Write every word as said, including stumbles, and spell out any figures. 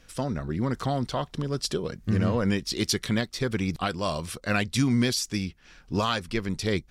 phone number. You want to call and talk to me? Let's do it. Mm-hmm. You know, and it's it's a connectivity I love, and I do miss the live give and take.